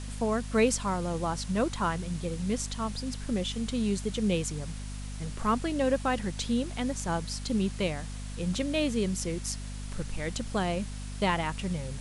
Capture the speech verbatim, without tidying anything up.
four. Grace Harlow lost no time in getting Miss Thompson's permission to use the gymnasium, and promptly notified her team and the subs to meet there, in gymnasium suits, prepared to play that afternoon.